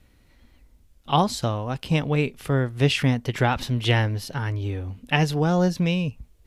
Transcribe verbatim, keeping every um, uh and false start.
Also, I can't wait for Vishrant to drop some gems on you, as well as me.